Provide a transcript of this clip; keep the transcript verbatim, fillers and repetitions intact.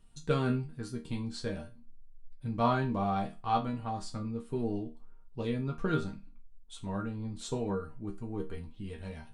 was done as the king said, and by and by Aben Hassan the fool lay in the prison, smarting and sore with the whipping he had had.